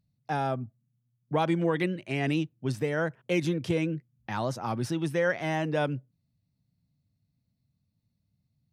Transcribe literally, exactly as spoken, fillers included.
Um, Robbie Morgan, Annie, was there. Agent King, Alice, obviously, was there. And um,